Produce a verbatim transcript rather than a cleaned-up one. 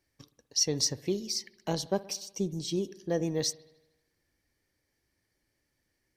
Sense fills, es va extingir la dinastia.